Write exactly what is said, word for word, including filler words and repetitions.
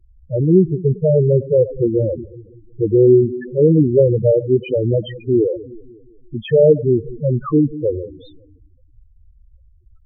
I need to confine myself to one, for there is only one about which I must fear. The charge is untruthfulness.